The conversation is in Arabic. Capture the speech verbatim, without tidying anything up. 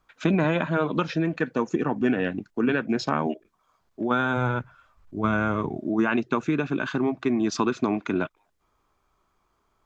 في النهاية احنا ما نقدرش ننكر توفيق ربنا، يعني كلنا بنسعى و... و... و... ويعني التوفيق ده في الآخر ممكن يصادفنا وممكن لا.